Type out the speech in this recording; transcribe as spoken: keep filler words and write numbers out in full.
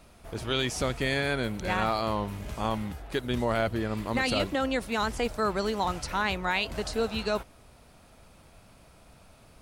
It's really sunk in, and, yeah. and I, um, I'm couldn't be more happy, and I'm, I'm now, excited. Now, you've known your fiance for a really long time, right? The two of you go